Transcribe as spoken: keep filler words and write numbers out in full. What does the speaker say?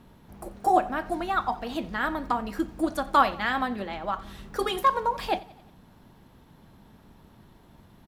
กูโกรธมากกูไม่อยากออกไปเห็นหน้ามันตอนนี้คือกูจะต่อยหน้ามันอยู่แล้วอะคือวิงแซ่บมันต้องเผ็ด